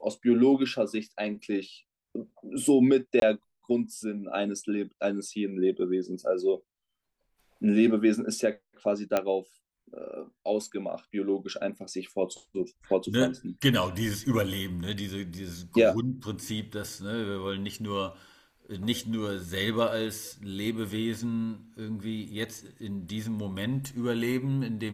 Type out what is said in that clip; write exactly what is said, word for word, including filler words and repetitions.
aus biologischer Sicht eigentlich so mit der Grundsinn eines, Le- eines jeden Lebewesens. Also ein Lebewesen ist ja quasi darauf äh, ausgemacht, biologisch einfach sich fortzu- fortzupflanzen. Ne? Genau, dieses Überleben, ne? Diese, dieses ja. Grundprinzip, dass ne, wir wollen nicht nur nicht nur selber als Lebewesen irgendwie jetzt in diesem Moment überleben, in dem